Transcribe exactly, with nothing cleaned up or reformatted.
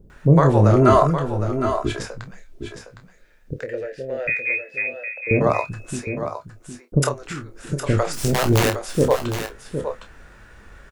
Marvel thou not, marvel thou not, she said to me, she said to me. Because I smile, because I smile. Rock, see, rock, see. Tell the truth, trust not, trust foot, foot.